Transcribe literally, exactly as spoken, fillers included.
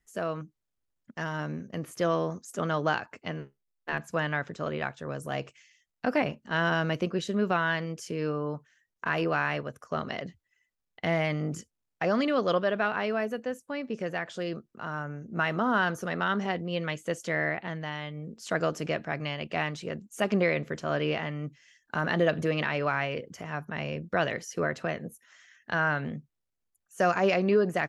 So, um, and still, still no luck. And that's when our fertility doctor was like, okay, um, I think we should move on to I U I with Clomid. And I only knew a little bit about I U Is at this point because actually um, my mom, so my mom had me and my sister and then struggled to get pregnant again. She had secondary infertility and um, ended up doing an I U I to have my brothers who are twins. Um, so I, I knew exactly